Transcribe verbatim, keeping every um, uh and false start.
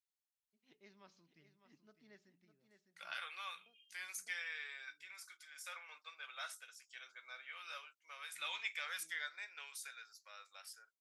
Es más útil, es más útil. No tiene sentido. No tiene sentido. Claro, no. Tienes que, tienes que utilizar un montón de blasters si quieres ganar. Yo la última vez, la única vez que gané, no usé las espadas láser.